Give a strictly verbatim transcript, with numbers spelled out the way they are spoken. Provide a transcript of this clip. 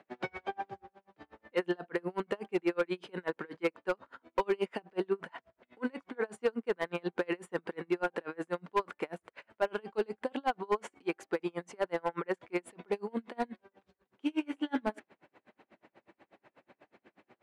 Es la pregunta que dio origen al proyecto Oreja Peluda, una exploración que Daniel Pérez emprendió a través de un podcast para recolectar la voz y experiencia de hombres que se preguntan ¿qué es la masculinidad?